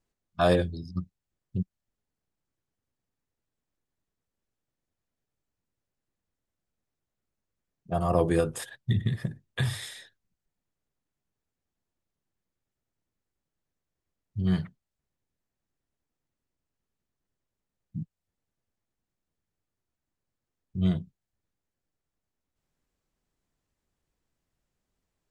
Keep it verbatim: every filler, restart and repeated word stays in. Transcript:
ايوه بالظبط. يا نهار ابيض. مم. مم.